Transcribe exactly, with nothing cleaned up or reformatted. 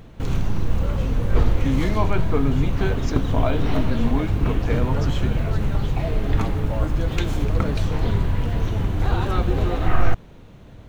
Die jüngeren Dolomite sind vor allem an den Mulden und Tälern zu finden.